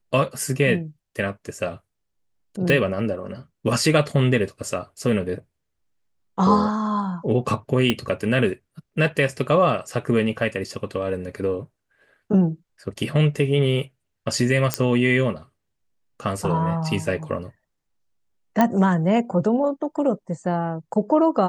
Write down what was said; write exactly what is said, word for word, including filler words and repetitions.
あ、すげえっうん。てなってさ、うん。例えばなんだろうな。わしが飛んでるとかさ、そういうので、こあう、お、かっこいいとかってなる、なったやつとかは作文に書いたりしたことはあるんだけど、あ、うん。そう、基本的に、まあ、自然はそういうような感想だね。小さいああ。頃の。だ、まあね、子供の頃ってさ、心が